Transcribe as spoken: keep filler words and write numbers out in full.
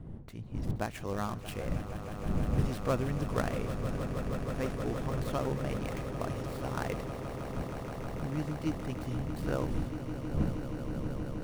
in his bachelor armchair, with his brother in the grave, faithful homicidal maniac by his side. He really did think to himself,